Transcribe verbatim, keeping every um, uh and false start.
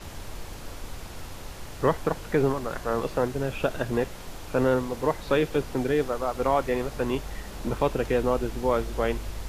رحت رحت كذا مرة، احنا اصلا عندنا شقة هناك. فانا لما بروح صيف في اسكندرية بقى بقعد يعني مثلا ايه بفترة كده، نقعد اسبوع اسبوعين.